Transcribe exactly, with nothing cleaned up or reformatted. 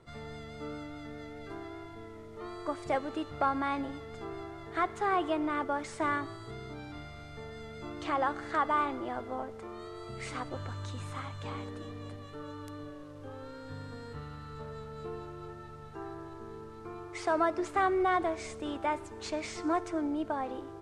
گفته بودید با منید، حتی اگه نباشم. کلاغ خبر می آورد شب با کی سر کردید. شما دوستم نداشتید، از چشماتون می بارید.